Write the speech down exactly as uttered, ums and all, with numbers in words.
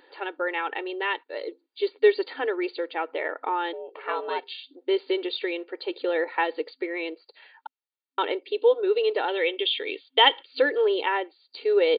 ton of burnout. I mean, that uh, just there's a ton of research out there on how much this industry in particular has experienced, uh, and people moving into other industries. That certainly adds to it